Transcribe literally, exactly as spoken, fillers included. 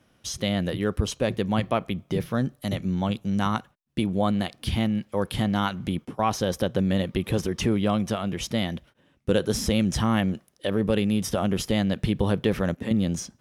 understand that your perspective might be different, and it might not be one that can or cannot be processed at the minute because they're too young to understand. But at the same time, everybody needs to understand that people have different opinions,